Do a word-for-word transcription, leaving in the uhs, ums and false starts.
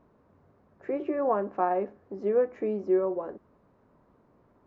three three one five zero three zero one